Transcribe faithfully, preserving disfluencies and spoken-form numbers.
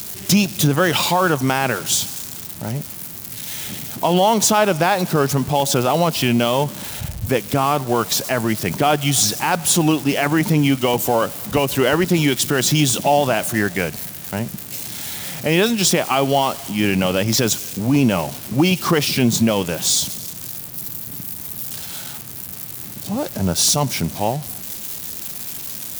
deep to the very heart of matters, right? Alongside of that encouragement, Paul says, I want you to know that God works everything. God uses absolutely everything you go for, go through, everything you experience. He uses all that for your good, right? And he doesn't just say, I want you to know that. He says, we know. We Christians know this. What an assumption, Paul.